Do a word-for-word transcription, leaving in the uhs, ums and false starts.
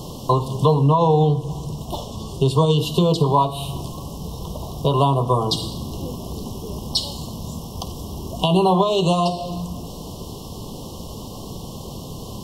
Little knoll is where he stood to watch Atlanta burn. And in a way that